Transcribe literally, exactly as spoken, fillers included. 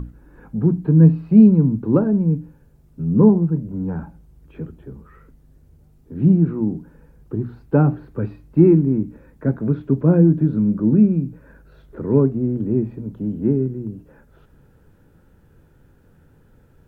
будто на синем плане нового дня чертеж. Вижу, привстав с постели, как выступают из мглы строгие лесенки елей,